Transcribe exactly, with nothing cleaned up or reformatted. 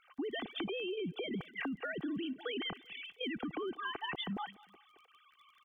With us today is Dennis Cooper, the lead plaintiff in a proposed class action lawsuit.